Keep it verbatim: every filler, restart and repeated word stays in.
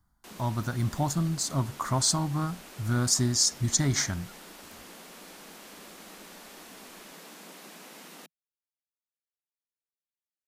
of the importance of crossover versus mutation.